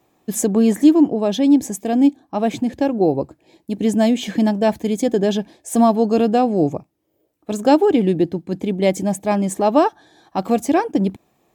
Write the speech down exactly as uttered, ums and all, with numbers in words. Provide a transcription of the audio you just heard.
с боязливым уважением со стороны овощных торговок, не признающих иногда авторитета даже самого городового. В разговоре любят употреблять иностранные слова, а квартиранты не